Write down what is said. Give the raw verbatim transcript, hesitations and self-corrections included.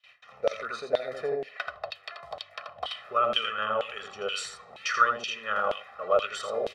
that percentage. What I'm doing now is just trenching out the leather sole.